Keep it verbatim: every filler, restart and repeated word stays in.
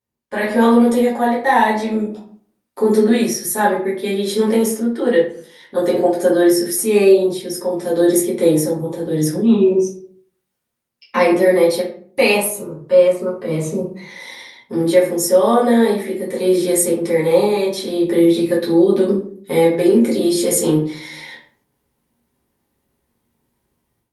para que o aluno tenha qualidade com tudo isso, sabe? Porque a gente não tem estrutura, não tem computadores suficientes, os computadores que tem são computadores ruins, a internet é péssima, péssima, péssima. Um dia funciona e fica três dias sem internet e prejudica tudo. É bem triste, assim.